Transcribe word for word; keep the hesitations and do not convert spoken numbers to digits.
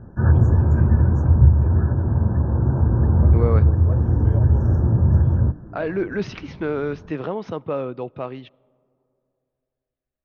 Ouais, ouais. Ah, le, le cyclisme, euh, c'était vraiment sympa euh, dans Paris.